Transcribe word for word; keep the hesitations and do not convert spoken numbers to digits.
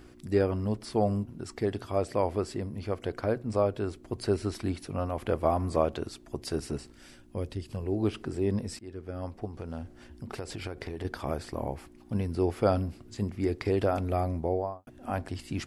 deren Nutzung des Kältekreislaufes eben nicht auf der kalten Seite des Prozesses liegt, sondern auf der warmen Seite des Prozesses. Aber technologisch gesehen ist jede Wärmepumpe eine, ein klassischer Kältekreislauf. Und insofern sind wir Kälteanlagenbauer eigentlich die